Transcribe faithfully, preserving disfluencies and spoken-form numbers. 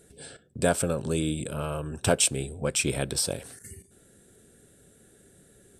definitely um, touched me, what she had to say.